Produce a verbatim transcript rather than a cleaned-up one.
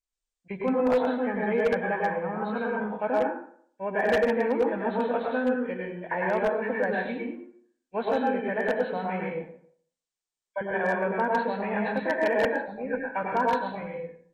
بيكون هو اصلا كان زي قبلها، يعني هو مثلا مؤخرا هو بقاله كام يوم كان وصل اصلا العياده واحد وعشرين وصل لتلاتة تسعمية ولا ولا أربعة تسعمية، انا فاكره تلاتة تسعمية أربعة تسعمية.